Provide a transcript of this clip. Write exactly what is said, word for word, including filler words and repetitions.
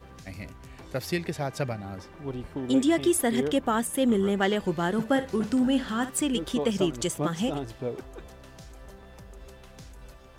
हैं। तफसील के साथ सबनाज। इंडिया की सरहद के पास से मिलने वाले गुब्बारों पर उर्दू में हाथ से लिखी तहरीर जिस्मा है।